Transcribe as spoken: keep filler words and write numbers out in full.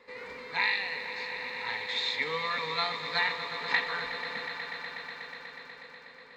I sure love that pepper.